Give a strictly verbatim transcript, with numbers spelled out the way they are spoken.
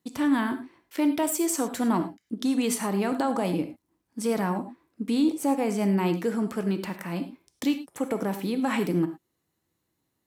बिथाङा फेन्तासी सावथुनाव गिबि सारियाव दावगायो, जेराव बि जागायजेननाय गोहोमफोरनि थाखाय ट्रिक फट'ग्राफी बाहायदोंमोन।